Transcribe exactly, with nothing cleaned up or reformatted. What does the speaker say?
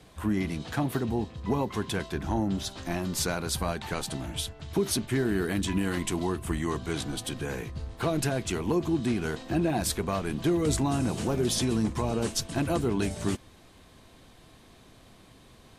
creating comfortable, well-protected homes and satisfied customers. Put superior engineering to work for your business today. Contact your local dealer and ask about Endura's line of weather sealing products and other leak-proof